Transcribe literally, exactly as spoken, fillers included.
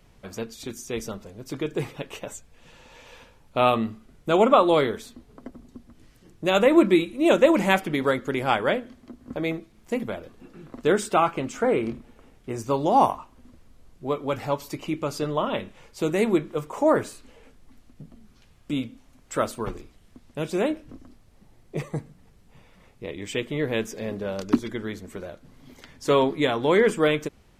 That should say something. That's a good thing, I guess. Um, now, what about lawyers? Now, they would be, you know, they would have to be ranked pretty high, right? I mean, think about it. Their stock in trade is the law, what what helps to keep us in line. So they would, of course, be trustworthy. Don't you think? Yeah, you're shaking your heads, and uh, there's a good reason for that. So, yeah, lawyers ranked